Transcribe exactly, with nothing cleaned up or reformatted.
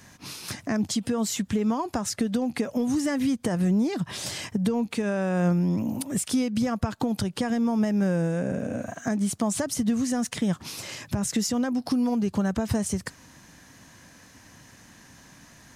un petit peu en supplément parce que donc on vous invite à venir. Donc euh, ce qui est bien par contre et carrément même euh, indispensable, c'est de vous inscrire parce que si on a beaucoup de monde et qu'on n'a pas fait assez de